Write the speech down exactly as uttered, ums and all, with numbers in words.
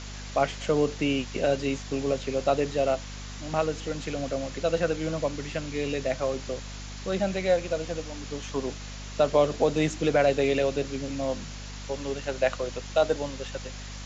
পার্শ্ববর্তী যে স্কুলগুলো ছিল তাদের যারা ভালো স্টুডেন্ট ছিল মোটামুটি তাদের সাথে বিভিন্ন কম্পিটিশন গেলে দেখা হইতো। তো ওইখান থেকে আর কি তাদের সাথে বন্ধুত্ব শুরু। তারপর ওদের স্কুলে বেড়াইতে গেলে ওদের বিভিন্ন বন্ধুদের সাথে দেখা হইতো, তাদের বন্ধুদের সাথে